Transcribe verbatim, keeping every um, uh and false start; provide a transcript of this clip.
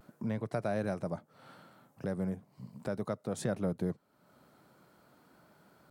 niin kuin tätä edeltävä levy, niin täytyy katsoa, jos sieltä löytyy